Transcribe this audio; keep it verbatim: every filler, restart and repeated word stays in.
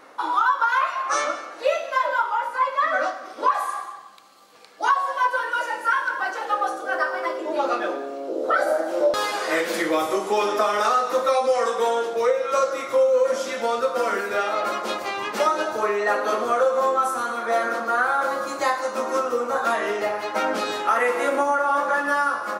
कोलताना तुका मोडगो पडलो ती कोशी बंद पडल्या बंद पडल्या तो मोडगो वासान वेर्ना कित्याक दुखलून हाडल्या अरे ती मोडो